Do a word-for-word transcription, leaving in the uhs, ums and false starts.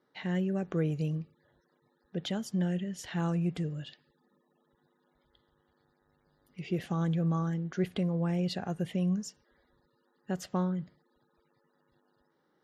how you are breathing, but just notice how you do it. If you find your mind drifting away to other things, that's fine.